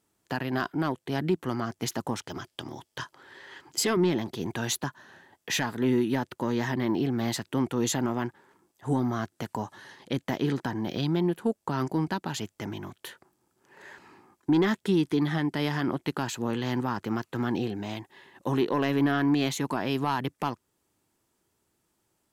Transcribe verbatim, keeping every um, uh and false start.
tarina nauttia diplomaattista koskemattomuutta. Se on mielenkiintoista, Charlie jatkoi ja hänen ilmeensä tuntui sanovan, huomaatteko, että iltanne ei mennyt hukkaan, kun tapasitte minut. Minä kiitin häntä ja hän otti kasvoilleen vaatimattoman ilmeen. Oli olevinaan mies, joka ei vaadi palkkaa.